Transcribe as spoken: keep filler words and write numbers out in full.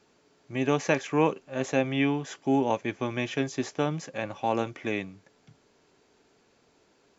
Middlesex Road S M U School of Information Systems and Holland Plain